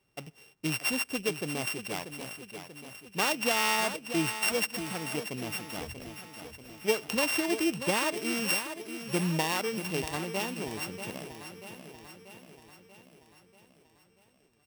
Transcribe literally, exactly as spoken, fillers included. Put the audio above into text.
is just to get the message out there. My job is just to kind of get the message out there. Well, can I share with you, that is the modern take on evangelism today.